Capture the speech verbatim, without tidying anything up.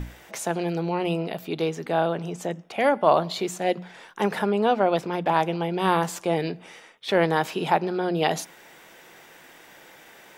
seven in the morning a few days ago, and he said, terrible. And she said, I'm coming over with my bag and my mask. And sure enough, he had pneumonia.